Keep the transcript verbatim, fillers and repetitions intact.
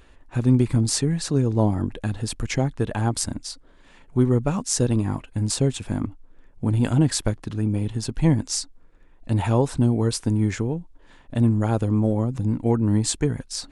Having become seriously alarmed at his protracted absence, we were about setting out in search of him, when he unexpectedly made his appearance, in health no worse than usual, and in rather more than ordinary spirits.